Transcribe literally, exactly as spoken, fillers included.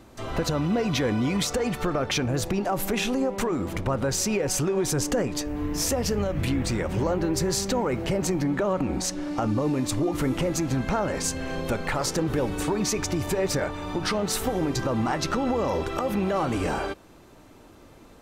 that a major new stage production has been officially approved by the C S Lewis estate. Set in the beauty of London's historic Kensington Gardens, a moment's walk from Kensington Palace, the custom-built three sixty theatre will transform into the magical world of Narnia.